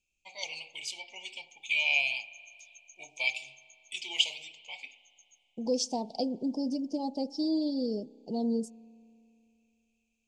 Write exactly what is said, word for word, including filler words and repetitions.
Agora, na Coelho, só vou aproveitar um pouquinho a, o parque. E tu gostava de ir pro parque? Gostava. É, inclusive, tem até que na minha